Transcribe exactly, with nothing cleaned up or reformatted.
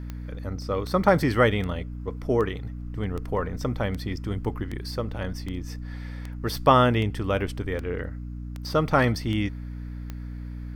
And so sometimes he's writing like reporting, doing reporting. Sometimes he's doing book reviews. Sometimes he's responding to letters to the editor. Sometimes he